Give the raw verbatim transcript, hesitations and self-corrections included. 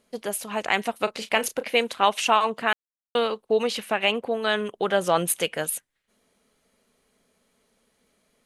dass du halt einfach wirklich ganz bequem drauf schauen kannst, ohne komische Verrenkungen oder sonstiges.